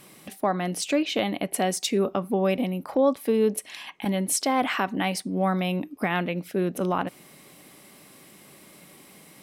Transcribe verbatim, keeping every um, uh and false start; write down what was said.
For menstruation, it says to avoid any cold foods and instead have nice warming, grounding foods. A lot of